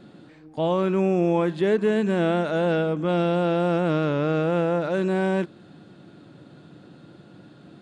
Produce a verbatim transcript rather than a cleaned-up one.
قالوا وجدنا آباءنا